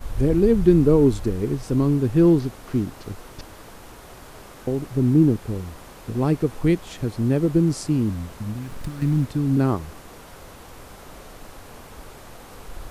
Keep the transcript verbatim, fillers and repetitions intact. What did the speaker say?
There lived in those days, among the hills of Crete, a called the Minotaur, the like of which has never been seen from that time until now.